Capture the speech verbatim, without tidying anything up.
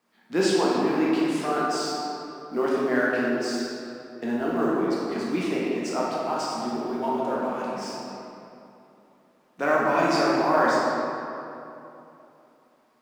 This one really confronts North Americans in a number of ways because we think it's up to us to do what we want with our bodies. That our bodies are ours.